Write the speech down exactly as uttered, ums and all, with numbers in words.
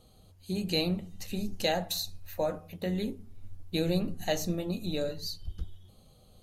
He gained three caps for Italy during as many years.